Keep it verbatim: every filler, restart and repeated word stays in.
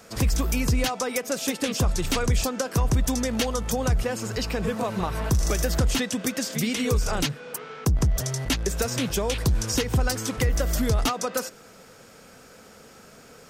Kriegst du easy, aber jetzt ist Schicht im Schacht. Ich freu mich schon darauf, wie du mir monoton erklärst, dass ich kein Hip-Hop mach. Bei Discord steht, du bietest Videos an. Ist das ein Joke? Safe verlangst du Geld dafür, aber das...